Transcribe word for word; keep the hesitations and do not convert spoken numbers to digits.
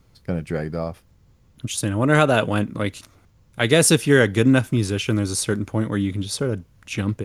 It's kind of dragged off. Interesting. I wonder how that went. Like, I guess if you're a good enough musician, there's a certain point where you can just sort of jump